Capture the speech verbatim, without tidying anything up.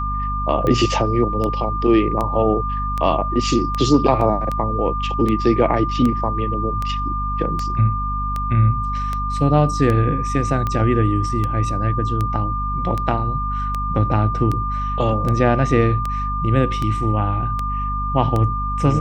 呃一起参与我们的团队，然后呃一起就是让他来帮我处理这个 I T 方面的问题，这样子。嗯嗯，说到这些线上交易的游戏，还想到一个就是刀刀大咯。Dota 二，呃，人家那些里面的皮肤啊，哇，我真是